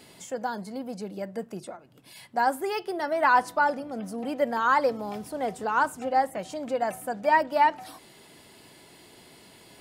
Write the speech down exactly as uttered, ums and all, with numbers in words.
श्रद्धांजलि भी जिहड़ी दित्ती जाएगी। दस दईए कि नवे राजपाल की मंजूरी दे नाल मानसून इजलास जिहड़ा सैशन जिहड़ा सद्दिया गया।